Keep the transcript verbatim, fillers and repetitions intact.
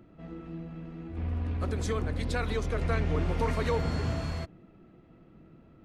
Atención, aquí Charlie Oscar Tango, el motor falló.